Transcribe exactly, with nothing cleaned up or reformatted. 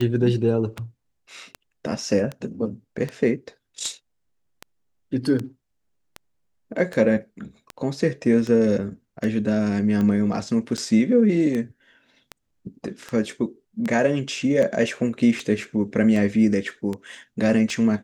dívidas dela. Tá certo, pô, perfeito. E tu? Ah, cara, com certeza ajudar a minha mãe o máximo possível e, fa- tipo, garantir as conquistas, tipo, pra minha vida, tipo, garantir uma